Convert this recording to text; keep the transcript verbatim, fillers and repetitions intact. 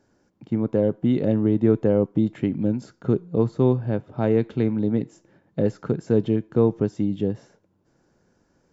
chemotherapy and radiotherapy treatments could also have higher claim limits as could surgical procedures